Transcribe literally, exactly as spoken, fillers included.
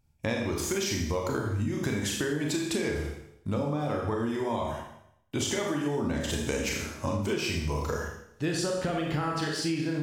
And with FishingBooker, you can experience it too, no matter where you are. Discover your next adventure on FishingBooker. This upcoming concert season,